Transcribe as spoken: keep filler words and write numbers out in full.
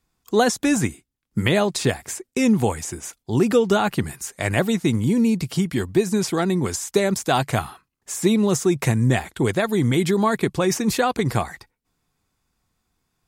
Less busy. Mail checks, invoices, legal documents, and everything you need to keep your business running with Stamps dot com. Seamlessly connect with every major marketplace and shopping cart.